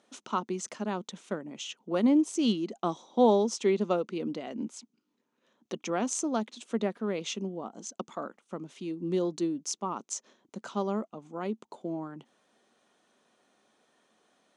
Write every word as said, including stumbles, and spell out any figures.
of poppies cut out to furnish, when in seed, a whole street of opium dens. The dress selected for decoration was, apart from a few mildewed spots, the color of ripe corn.